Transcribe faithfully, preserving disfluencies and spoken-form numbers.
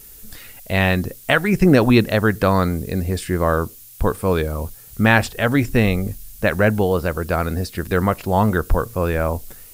And everything that we had ever done in the history of our portfolio matched everything that Red Bull has ever done in the history of their much longer portfolio.